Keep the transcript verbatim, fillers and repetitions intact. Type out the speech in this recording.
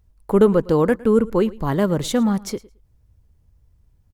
குடும்பத்தோட டூர் போய் பல வருஷம் ஆச்சு.